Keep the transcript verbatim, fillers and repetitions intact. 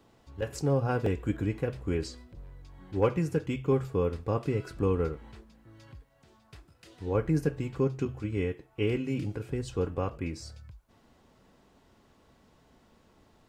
Let's now have a quick recap quiz. What is the T-code for Puppy Explorer? What is the T-code to create A L E interface for Bappies?